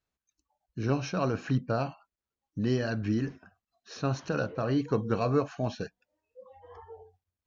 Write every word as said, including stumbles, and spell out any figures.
Jean-Charles Flipart, né à Abbeville, s'installe à Paris comme graveur français.